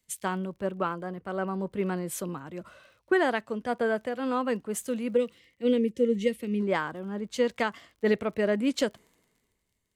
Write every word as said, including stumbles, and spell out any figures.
stanno per guarda, ne parlavamo prima nel sommario. Quella raccontata da Terranova in questo libro è una mitologia familiare, una ricerca delle proprie radici